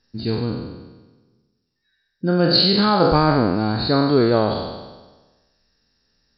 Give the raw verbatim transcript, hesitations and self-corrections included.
已经问了。那么其他的八种呢，相对要